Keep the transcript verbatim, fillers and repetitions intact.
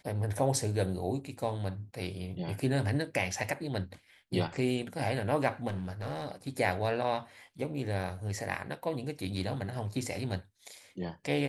tại mình không có sự gần gũi cái con mình thì nhiều Dạ. khi nó phải nó càng xa cách với mình. Nhiều Dạ. khi có thể là nó gặp mình mà nó chỉ chào qua lo, giống như là người xa lạ, nó có những cái chuyện gì đó mà nó không chia sẻ với mình. Dạ. cái